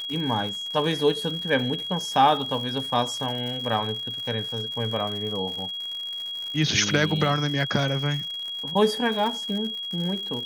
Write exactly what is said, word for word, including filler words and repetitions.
demais. Talvez hoje, se eu não estiver muito cansado, talvez eu faça um brownie, porque eu tô querendo fazer comer brownie de novo. Isso, e... esfrega o brownie na minha cara, vai. Vou esfregar, sim, muito.